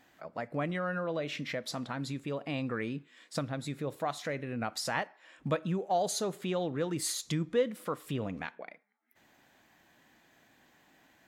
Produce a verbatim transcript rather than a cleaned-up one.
Like when you're in a relationship, sometimes you feel angry, sometimes you feel frustrated and upset, but you also feel really stupid for feeling that way.